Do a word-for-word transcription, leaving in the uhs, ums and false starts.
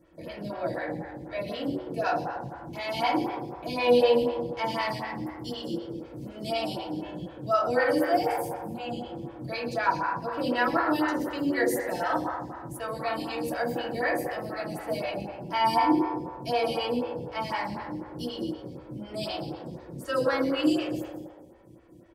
in the word. Ready? Go. N, A, M, E. Name. What word is this? Name. Great job. Okay, now we're going to finger spell. So we're going to use our fingers and we're going to say N, A, M, E. Name. So when we